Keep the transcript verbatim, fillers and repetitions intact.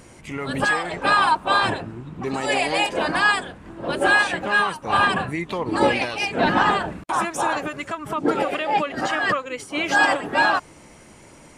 Kilobice de mai demult și cam asta, viitorul contează. Vrem să revendicăm faptul că vrem politicieni progresiști.